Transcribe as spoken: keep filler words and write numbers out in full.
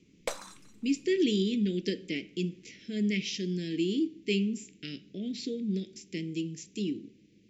Mister Lee noted that internationally things are also not standing still.